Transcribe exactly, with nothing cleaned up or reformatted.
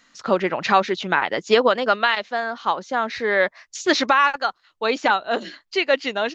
Costco 这种超市去买的，结果那个麦芬好像是四十八个，我一想，呃，这个只能